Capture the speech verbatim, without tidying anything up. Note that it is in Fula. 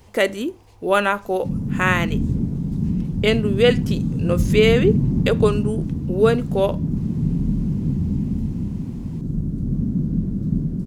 kadi wona ko haani en du welti no feewi e ko ndu woni ko